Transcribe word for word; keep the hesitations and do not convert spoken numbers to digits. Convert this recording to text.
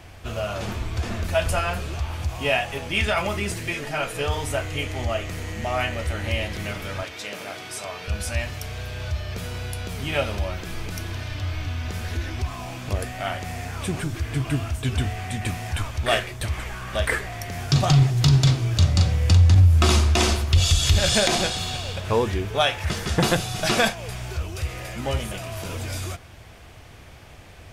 the cut time. Yeah, it, these are, I want these to be the kind of fills that people like mime with their hands whenever they're like jamming out the song. You know what I'm saying? You know the one. Like, alright. Like, like, pop. Told you. Like, money making fills.